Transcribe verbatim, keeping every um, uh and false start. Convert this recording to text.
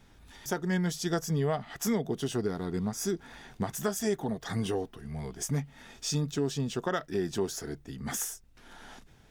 昨年のしちがつには初のご著書であられます松田聖子の誕生というものですね、新潮新書から、えー、上梓されています。